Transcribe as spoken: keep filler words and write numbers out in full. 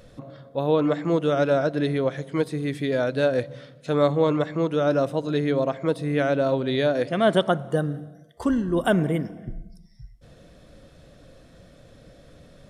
وهو المحمود على عدله وحكمته في أعدائه، كما هو المحمود على فضله ورحمته على أوليائه. كما تقدم، كل أمر